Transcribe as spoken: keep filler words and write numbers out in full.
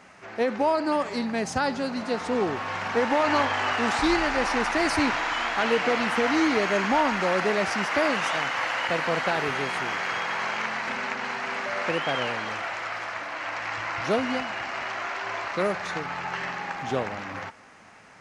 È buono il messaggio di Gesù, è buono uscire da se stessi alle periferie del mondo e dell'esistenza per portare Gesù. Tre parole: gioia, croce, giovane.